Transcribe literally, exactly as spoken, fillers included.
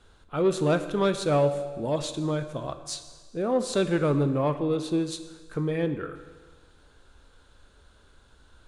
I was left to myself, lost in my thoughts. They all centered on the Nautilus's commander.